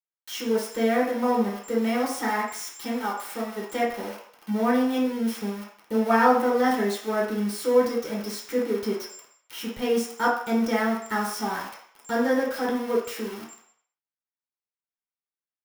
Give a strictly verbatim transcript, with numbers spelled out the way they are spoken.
She was there the moment the mail sacks came up from the depot, morning and evening, and while the letters were being sorted and distributed, she paced up and down outside, under the cottonwood tree.